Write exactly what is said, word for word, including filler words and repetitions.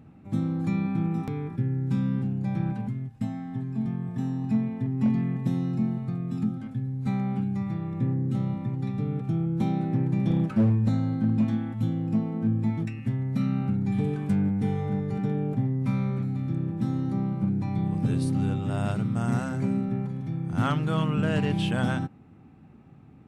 This little light of mine, I'm gonna let it shine.